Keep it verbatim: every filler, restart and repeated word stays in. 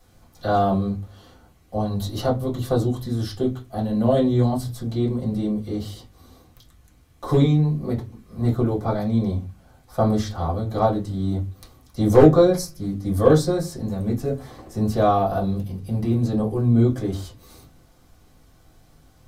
Ähm, und ich habe wirklich versucht, dieses Stück eine neue Nuance zu geben, indem ich Queen mit Niccolò Paganini vermischt habe. Gerade die, die Vocals, die, die Verses in der Mitte sind ja ähm, in, in dem Sinne unmöglich